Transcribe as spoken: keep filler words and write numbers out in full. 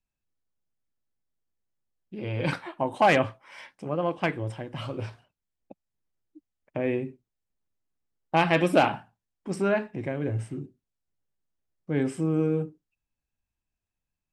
耶，好快哦，怎么那么快给我猜到了？可以啊，还不是啊？不是嘞，你刚才不讲是，我也是